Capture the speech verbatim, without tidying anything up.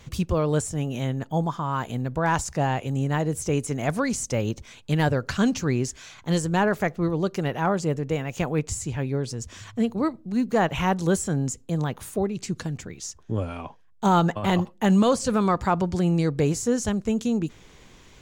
People are listening in Omaha, in Nebraska, in the United States, in every state, in other countries. And as a matter of fact, we were looking at ours the other day, and I can't wait to see how yours is. I think we're, we've got had listens in like forty-two countries. Wow. Um, wow. And, and most of them are probably near bases, I'm thinking, because